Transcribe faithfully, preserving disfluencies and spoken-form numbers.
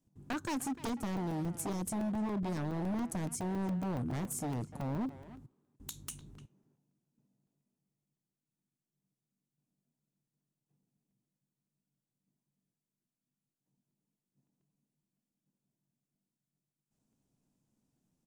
wákàtí kẹta lèyí tí a ti ń dúró de àwọn mẹ́ta tí wọ́n bọ̀ láti Èkó.